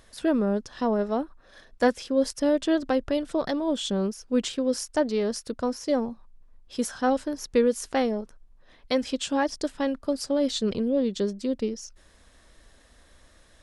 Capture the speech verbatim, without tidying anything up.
He remarked, however, that he was tortured by painful emotions which he was studious to conceal. His health and spirits failed, and he tried to find consolation in religious duties.